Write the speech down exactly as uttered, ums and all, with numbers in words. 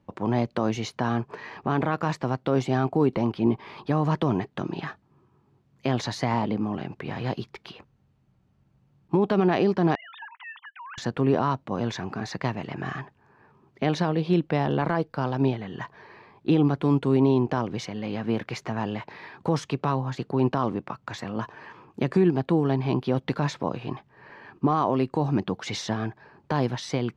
luopuneet toisistaan, vaan rakastavat toisiaan kuitenkin ja ovat onnettomia. Elsa sääli molempia ja itki. Muutamana iltana tuli Aappo Elsan kanssa kävelemään. Elsa oli hilpeällä, raikkaalla mielellä. Ilma tuntui niin talviselle ja virkistävälle, koski pauhasi kuin talvipakkasella, ja kylmä tuulen henki otti kasvoihin. Maa oli kohmetuksissaan, taivas selkeä.